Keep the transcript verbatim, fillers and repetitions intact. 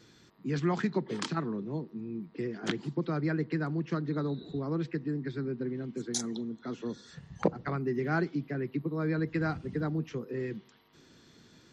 Y es lógico pensarlo, ¿no? Que al equipo todavía le queda mucho. Han llegado jugadores que tienen que ser determinantes en algún caso, acaban de llegar, y que al equipo todavía le queda le queda mucho. Eh,